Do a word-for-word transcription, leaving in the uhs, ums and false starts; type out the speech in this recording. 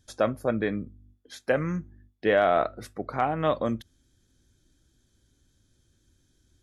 stammt von den Stämmen der Spokane und